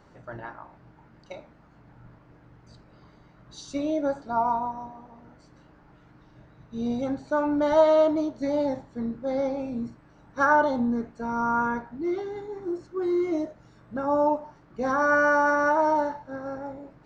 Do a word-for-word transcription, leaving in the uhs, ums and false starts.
for now. Okay? She was lost in so many different ways, out in the darkness with no guide.